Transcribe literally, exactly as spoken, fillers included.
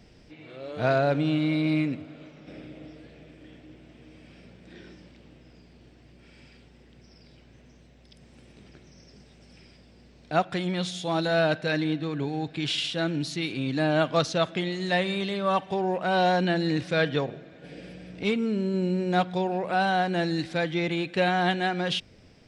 آمين. أقم الصلاة لدلوك الشمس إلى غسق الليل وقرآن الفجر إن قرآن الفجر كان مشهودا